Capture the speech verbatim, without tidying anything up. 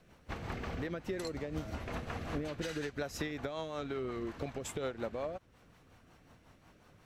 Les matières organiques, on est en train de les placer dans le composteur là-bas.